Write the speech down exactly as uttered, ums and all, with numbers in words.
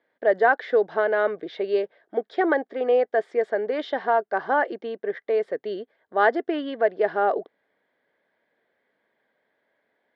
प्रजाक्षोभानां विषये मुख्यमन्त्रिणे तस्य सन्देशः कः इति पृष्टे सति वाजपेयीवर्यः उक्तवान्